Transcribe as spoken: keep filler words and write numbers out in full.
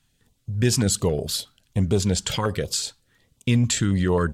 business goals and business targets into your